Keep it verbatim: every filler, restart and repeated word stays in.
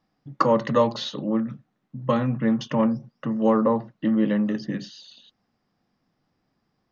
Orthodox would burn brimstone to ward off evil and disease.